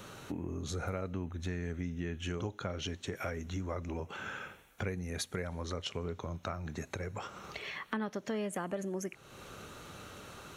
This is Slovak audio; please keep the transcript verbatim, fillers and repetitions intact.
z hradu, kde je vidieť, že dokážete aj divadlo preniesť priamo za človekom tam, kde treba. Áno, toto je záber z muziky.